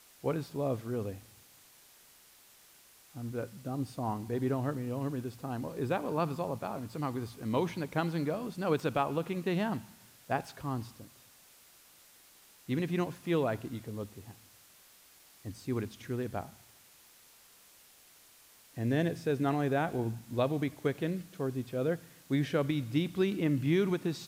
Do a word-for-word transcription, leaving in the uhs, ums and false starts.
What is love really? I'm that dumb song, baby, don't hurt me, don't hurt me this time. Well, is that what love is all about? I mean, somehow this emotion that comes and goes? No, it's about looking to him. That's constant. Even if you don't feel like it, you can look to him and see what it's truly about. And then it says not only that, well, love will be quickened towards each other. We shall be deeply imbued with his